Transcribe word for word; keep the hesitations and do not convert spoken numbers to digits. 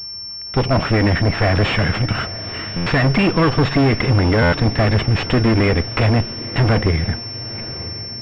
tot ongeveer negentien vijfenzeventig, zijn die orgels die ik in mijn jeugd en tijdens mijn studie leerde kennen en waarderen.